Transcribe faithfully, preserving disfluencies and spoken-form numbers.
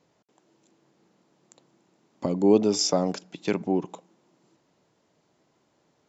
погода санкт петербург